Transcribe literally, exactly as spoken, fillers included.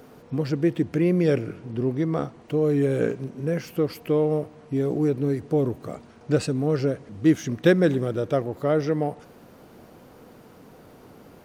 može biti primjer drugima, to je nešto što je ujedno i poruka, da se može bivšim temeljima, da tako kažemo,